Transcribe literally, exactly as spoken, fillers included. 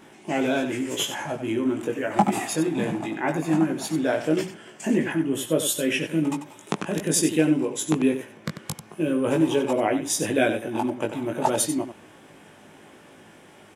وعلى آله وصحابه ومن تبعهم بإحسان إلى يوم الدين. عادة ما بسم الله كان هنيك الحمد والسباس والستايشة كانوا هل كسي كانوا بأسلوبك وهل جاء براعي استهلالك أن المقدمة كباسمة